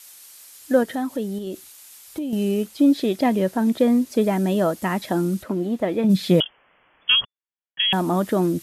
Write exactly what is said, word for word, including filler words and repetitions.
洛川会议对于军事战略方针虽然没有达成统一的认识，某种